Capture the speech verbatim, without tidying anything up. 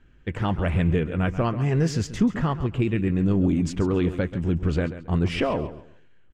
to comprehend it. And I thought, man, this is too complicated and in the weeds to really effectively present on the show.